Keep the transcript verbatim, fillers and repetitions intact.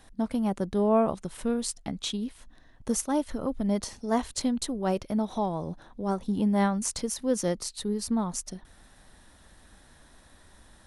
Knocking at the door of the first and chief, the slave who opened it left him to wait in the hall while he announced his visit to his master.